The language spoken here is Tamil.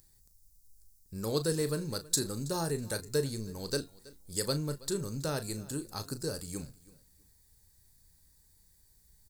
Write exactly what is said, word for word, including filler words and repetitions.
நோதலெவன் மற்று நொந்தார் என்ற அஃதறியுங் நோதல் எவன் மற்று நொந்தார் என்று அஃது அறியும்.